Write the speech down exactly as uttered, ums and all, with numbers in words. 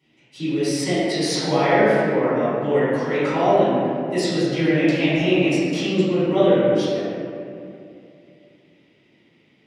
He was sent to Squire for uh, Lord Craycall, and this was during a campaign against the Kingswood Brotherhood.